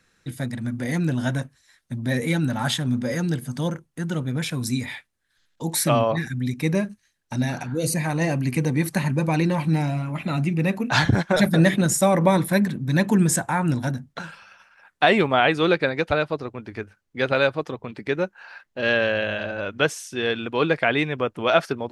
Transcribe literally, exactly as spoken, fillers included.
الفجر، متبقيه من الغدا، متبقيه من العشاء، متبقيه من الفطار، اضرب يا باشا وزيح. اقسم بالله اه. قبل كده انا ابويا صحي عليا قبل كده بيفتح الباب علينا واحنا واحنا قاعدين بناكل، شاف ان احنا الساعه اربعة الفجر بناكل مسقعه من الغدا. ايوه، ما عايز اقول لك انا جت عليا فتره كنت كده، جت عليا فتره كنت كده. آه بس اللي بقول لك عليه اني بت- وقفت الموضوع